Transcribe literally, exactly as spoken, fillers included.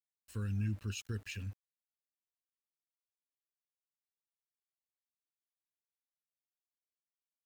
for a new prescription.